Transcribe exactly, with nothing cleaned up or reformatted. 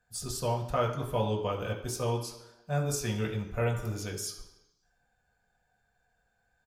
It's the song title followed by the episodes and the singer in parentheses.